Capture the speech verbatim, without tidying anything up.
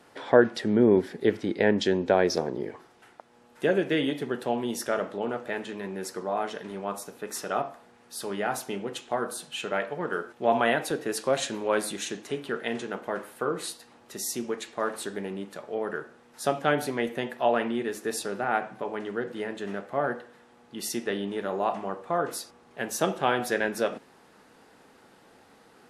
hard to move if the engine dies on you. The other day, a YouTuber told me he's got a blown up engine in his garage and he wants to fix it up. So he asked me, which parts should I order? Well, my answer to his question was you should take your engine apart first to see which parts you're going to need to order. Sometimes you may think all I need is this or that, but when you rip the engine apart, you see that you need a lot more parts, and sometimes it ends up